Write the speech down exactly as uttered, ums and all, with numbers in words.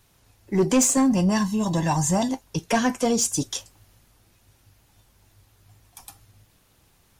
Le dessin des nervures de leurs ailes est caractéristique.